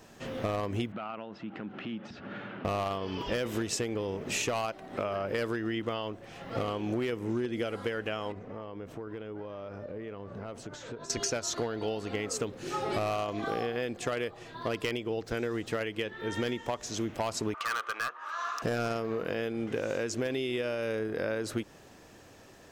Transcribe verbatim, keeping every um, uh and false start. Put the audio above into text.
Um, he battles, he competes um, every single shot, uh, every rebound. Um, we have really got to bear down um, if we're going to, uh, you know, have su- success scoring goals against him, um, and try to, like any goaltender, we try to get as many pucks as we possibly can at the net, um, and uh, as many uh, as we.